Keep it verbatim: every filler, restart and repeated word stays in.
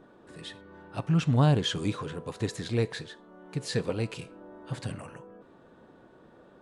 Απλώς μου άρεσε ο ήχος από αυτές τις λέξεις και τις έβαλα εκεί. Αυτό είναι όλο.